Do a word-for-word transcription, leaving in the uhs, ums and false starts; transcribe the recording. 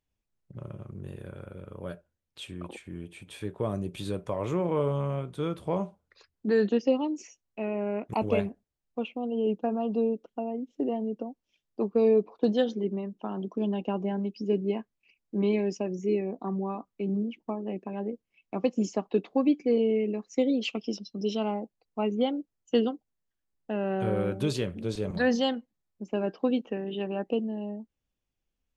Euh, mais euh, ouais, tu, tu, tu te fais quoi, un épisode par jour, euh, deux, trois? De, de Severance, euh, à Ouais. peine. Franchement, il y a eu pas mal de travail ces derniers temps. Donc, euh, pour te dire, je l'ai même. Enfin, du coup, j'en ai regardé un épisode hier. Mais euh, ça faisait euh, un mois et demi, je crois, que j'avais pas regardé. Et en fait, ils sortent trop vite les, leurs séries. Je crois qu'ils en sont déjà à la troisième saison. Euh, Euh, deuxième, deuxième, ouais. Deuxième. Ça va trop vite. Euh, J'avais à peine. euh,